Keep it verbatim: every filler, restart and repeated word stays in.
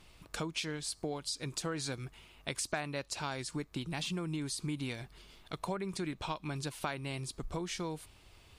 culture, sports, and tourism expand their ties with the national news media, according to the Department of Finance proposal